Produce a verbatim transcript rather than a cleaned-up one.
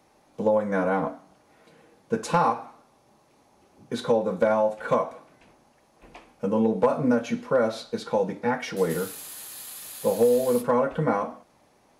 blowing that out. The top is called the valve cup. And the little button that you press is called the actuator. The hole where the product comes out